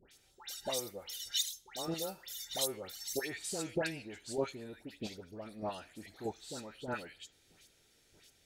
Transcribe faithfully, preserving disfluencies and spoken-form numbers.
over, under, over. But it's so dangerous working in the kitchen with a blunt knife. You can cause so much damage.